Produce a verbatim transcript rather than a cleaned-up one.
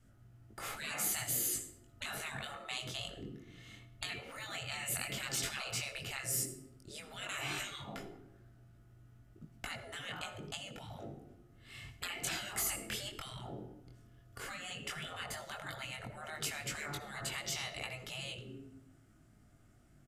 crisis of their own making. It really is a catch twenty-two because you want to help, but not enable. And toxic people create drama deliberately in order to attract more attention and engage.